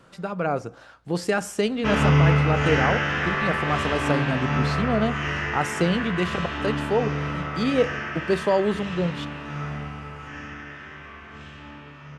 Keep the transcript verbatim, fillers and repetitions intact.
da brasa. Você acende nessa parte lateral, a fumaça vai saindo ali por cima, né? Acende, deixa bastante fogo e o pessoal usa um ganchinho